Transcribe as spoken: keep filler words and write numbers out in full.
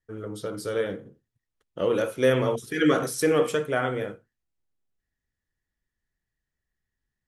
المسلسلات او الافلام او السينما السينما بشكل عام يعني.